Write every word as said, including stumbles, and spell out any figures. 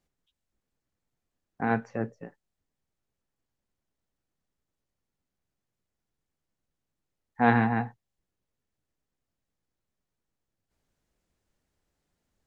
আচ্ছা আচ্ছা। হ্যাঁ হ্যাঁ হ্যাঁ।